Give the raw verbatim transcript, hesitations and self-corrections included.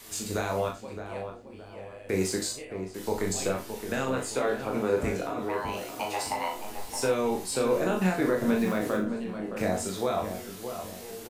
Listen to that one. Listen to that one. Basics, basic booking stuff. Now let's start talking about the things I'm really interested in. So, so, and I'm happy recommending my friend Cass as well.